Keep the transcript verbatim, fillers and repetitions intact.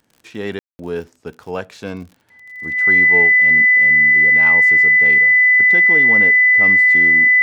associated with the collection, retrieval, and, and the analysis of data, particularly when it comes to